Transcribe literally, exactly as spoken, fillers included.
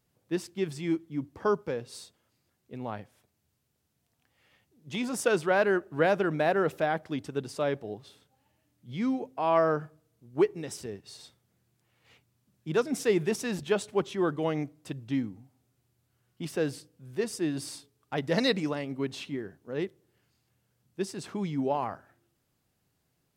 This gives you, you purpose in life. Jesus says rather, rather matter-of-factly to the disciples, you are witnesses. He doesn't say this is just what you are going to do. He says this is identity language here, right? This is who you are.